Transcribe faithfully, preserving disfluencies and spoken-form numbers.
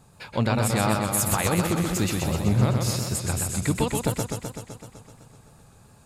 Und da das Jahr zweiundfünfzig Folgen hat, ist das die Geburtstag.